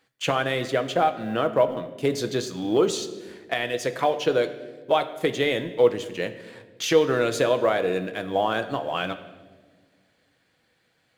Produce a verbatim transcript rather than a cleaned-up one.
Chinese, yum sharp, no problem. Kids are just loose, and it's a culture that, like Fijian, or just Fijian, children are celebrated and, and lion, not lion,